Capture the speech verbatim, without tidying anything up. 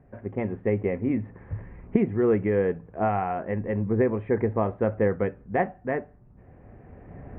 the Kansas State game. He's he's really good uh, and, and was able to showcase a lot of stuff there. But that that